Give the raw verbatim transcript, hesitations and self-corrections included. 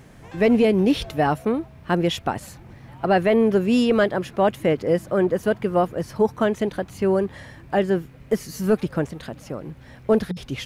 Wenn wir nicht werfen, haben wir Spaß. Aber wenn so wie jemand am Sportfeld ist und es wird geworfen, ist Hochkonzentration, also es ist wirklich Konzentration und richtig